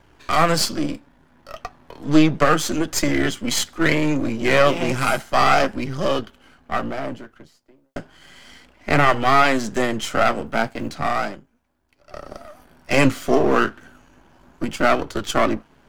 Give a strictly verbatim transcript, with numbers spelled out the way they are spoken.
Honestly, we burst into tears, we screamed, we yelled, yes. we high-fived, we hugged our manager, Christina, and our minds then traveled back in time uh, and forward. We traveled to Charlie